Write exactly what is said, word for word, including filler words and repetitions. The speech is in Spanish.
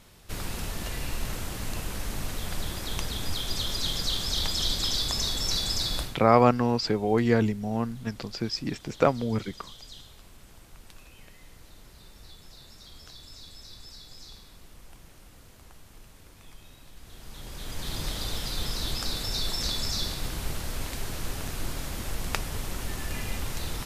Rábano, cebolla, limón. Entonces sí, este está muy rico.